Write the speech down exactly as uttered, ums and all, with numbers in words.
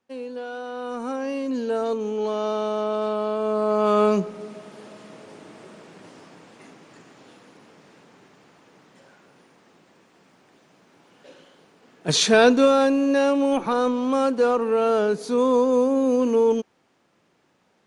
إله إلا الله أشهد أن محمد رسول الله